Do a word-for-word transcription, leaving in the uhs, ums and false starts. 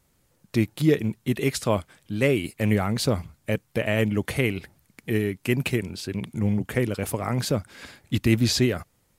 det giver en, et ekstra lag af nuancer, at der er en lokal øh, genkendelse, nogle lokale referencer i det, vi ser.